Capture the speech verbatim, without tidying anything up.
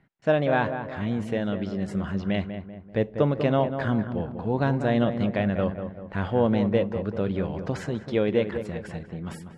さらには会員制のビジネスもはじめ、ペット向けの漢方抗がん剤の展開など、多方面で飛ぶ鳥を落とす勢いで活躍されています。